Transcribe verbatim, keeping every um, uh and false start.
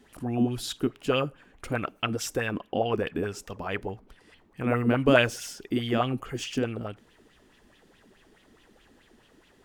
through scripture, trying to understand all that is the Bible. And I remember as a young Christian, uh,